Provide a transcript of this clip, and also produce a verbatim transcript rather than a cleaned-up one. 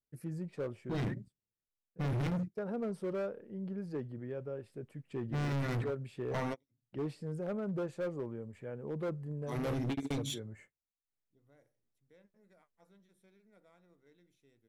fizik çalışıyorsunuz. Hı hı. Fizikten hemen sonra İngilizce gibi ya da işte Türkçe gibi hı. güzel bir şeye Anladım. geçtiğinizde hemen deşarj oluyormuş. Yani o da dinlenme yapıyormuş. Ben az önce söyledim de galiba böyle bir şeye